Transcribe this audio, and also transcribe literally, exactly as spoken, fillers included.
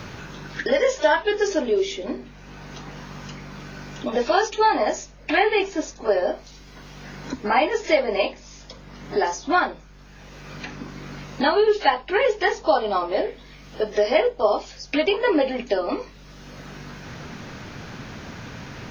Let us start with the solution. The first one is twelve x square minus seven x plus one. Now we will factorize this polynomial with the help of splitting the middle term